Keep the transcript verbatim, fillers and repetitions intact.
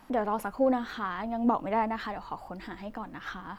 เดี๋ยวรอสักครู่นะคะยังบอกไม่ได้นะคะเดี๋ยวขอค้นหาให้ก่อนนะคะ